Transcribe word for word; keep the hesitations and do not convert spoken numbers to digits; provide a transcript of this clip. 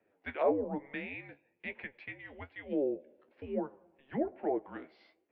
that I will remain and continue with you all for your progress.